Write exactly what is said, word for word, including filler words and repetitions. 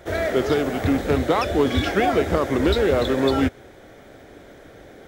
that's able to do. And Doc was extremely complimentary of him when we